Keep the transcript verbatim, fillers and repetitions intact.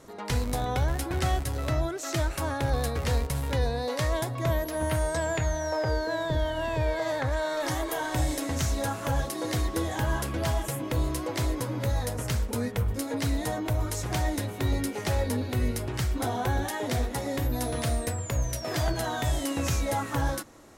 ما تقولش حاجة كفاية كلام. هنعيش يا حبيبي أحلى سنين بالناس والدنيا مش خايفين خليك معايا هنا. هنعيش يا حبيبي